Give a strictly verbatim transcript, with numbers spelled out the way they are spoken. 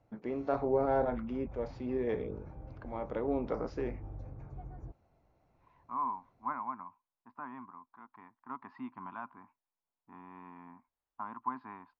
Me pinta jugar alguito así de, como de preguntas, así. Oh, bueno, bueno. Está bien, bro. Creo que, creo que sí, que me late. Eh, a ver, pues,